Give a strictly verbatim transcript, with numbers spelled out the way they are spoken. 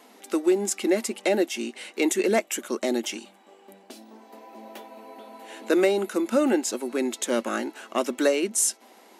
the wind's kinetic energy into electrical energy. The main components of a wind turbine are the blades,